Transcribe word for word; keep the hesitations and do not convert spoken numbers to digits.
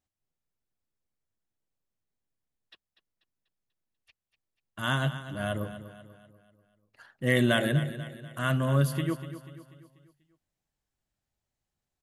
Ah, claro. El arena. Ah, no, es que yo.